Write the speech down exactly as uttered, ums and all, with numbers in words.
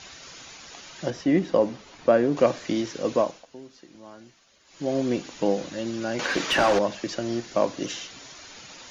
A series of biographies about Khoo Seok Wan, Wong Meng Voon, and Lai Kequiang was recently published.